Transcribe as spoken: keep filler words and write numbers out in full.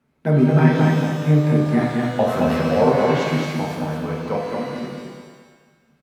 đã bị bay bay theo thời gian offline.